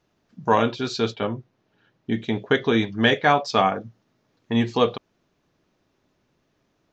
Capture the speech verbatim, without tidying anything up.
brought into the system. You can quickly make outside, and you flip